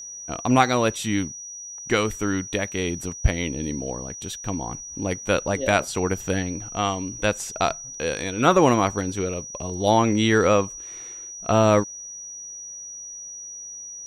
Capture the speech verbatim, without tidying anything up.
I'm not going to let you go through decades of pain anymore. Like, just come on. Like that, like yeah. that sort of thing. Um, that's, uh, and another one of my friends who had a, a long year of, uh,